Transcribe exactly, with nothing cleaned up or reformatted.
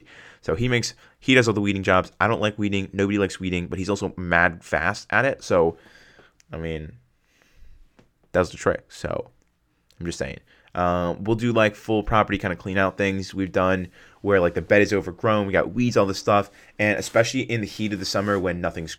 So he makes he does all the weeding jobs. I don't like weeding. Nobody likes weeding, but he's also mad fast at it. So, I mean, that's the trick. So, I'm just saying. Uh, we'll do like full property kind of clean out things we've done where like the bed is overgrown. We got weeds, all this stuff. And especially in the heat of the summer when nothing's